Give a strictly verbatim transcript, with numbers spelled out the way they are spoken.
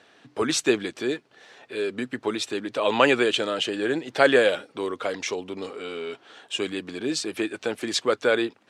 Polis devleti, büyük bir polis devleti, Almanya'da yaşanan şeylerin İtalya'ya doğru kaymış olduğunu söyleyebiliriz. Zaten Feliz Guattari